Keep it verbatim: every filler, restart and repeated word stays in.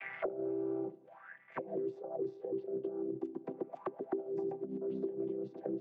Fire size center done. This is the first image was ten